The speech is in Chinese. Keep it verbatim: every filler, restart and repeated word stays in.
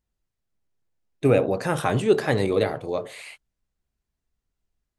对，我看韩剧看的有点儿多。